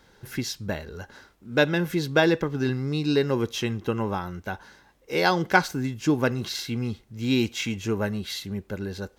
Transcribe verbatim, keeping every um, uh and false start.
Memphis Belle. Beh, Memphis Belle è proprio del millenovecentonovanta e ha un cast di giovanissimi, dieci giovanissimi per l'esattezza.